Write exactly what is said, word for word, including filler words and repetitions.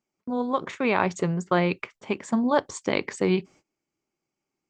more luxury items like take some lipstick so you